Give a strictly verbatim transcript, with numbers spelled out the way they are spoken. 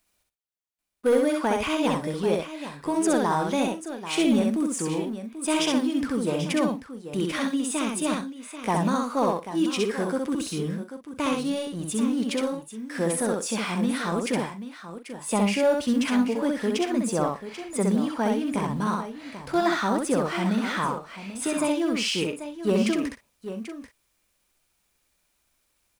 维维怀胎两个月，工作劳累，睡眠不足，加上孕吐严重，抵抗力下降，感冒后一直咳个不停，大约已经一周，咳嗽却还没好转。想说平常不会咳这么久，怎么一怀孕感冒，拖了好久还没好，现在又是严重严重。